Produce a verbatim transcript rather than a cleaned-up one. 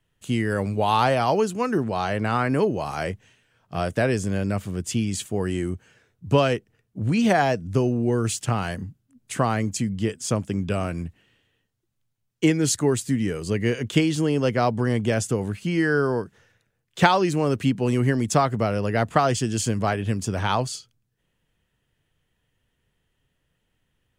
here and why. I always wondered why, and now I know why, uh, if that isn't enough of a tease for you. But we had the worst time trying to get something done in the Score Studios. Like occasionally, like I'll bring a guest over here, or Cowley's one of the people, and you'll hear me talk about it. Like I probably should have just invited him to the house.